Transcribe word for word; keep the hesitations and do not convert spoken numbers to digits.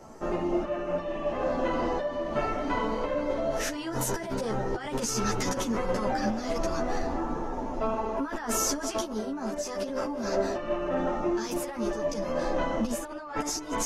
不意をつかれてバレてしまった時のことを考えると、まだ正直に今打ち明ける方があいつらにとっての理想の私に